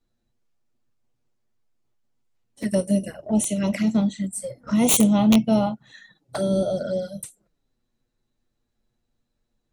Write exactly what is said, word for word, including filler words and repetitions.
对的对的，我喜欢开放世界，我还喜欢那个呃呃